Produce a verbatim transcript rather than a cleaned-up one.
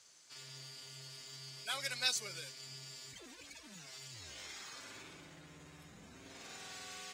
Now we're gonna mess with it.